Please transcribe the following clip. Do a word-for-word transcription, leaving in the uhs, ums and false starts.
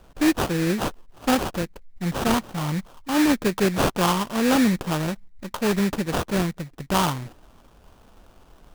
Fruit foods, rustic, and saffron all make a good straw or lemon color according to the strength of the dye.